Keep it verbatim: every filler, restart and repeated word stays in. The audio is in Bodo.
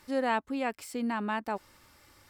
जोरा फैयाखिसै नामा दाउ.